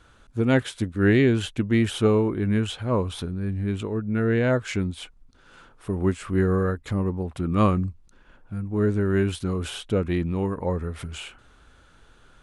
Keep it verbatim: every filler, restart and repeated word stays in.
The next degree is to be so in his house and in his ordinary actions, for which we are accountable to none, and where there is no study nor artifice.